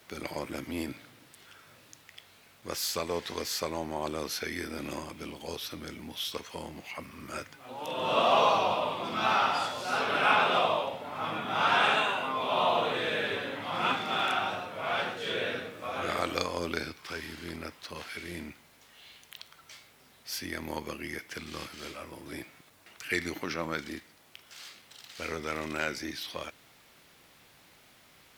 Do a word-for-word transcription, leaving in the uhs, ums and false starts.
العالمين والصلاة والسلام على سيدنا أبي القاسم المصطفى محمد. اللهم صل على محمد وآل محمد وعلى آله الطيبين الطاهرين سیما بقیت الله بالأراضین. خیلی خوش آمدید برادران عزیز. خواهد